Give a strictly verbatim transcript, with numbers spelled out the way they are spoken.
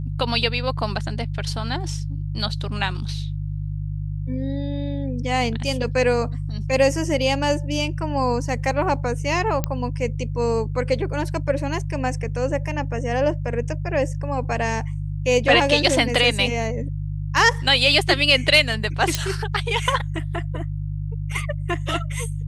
Como yo vivo con bastantes personas, nos turnamos. Mm, ya Así. entiendo, pero, Ujú. pero eso sería más bien como sacarlos a pasear o como que tipo, porque yo conozco personas que más que todo sacan a pasear a los perritos, pero es como para que ellos Para que hagan ellos sus se entrenen. necesidades. No, y ellos también entrenan, de paso.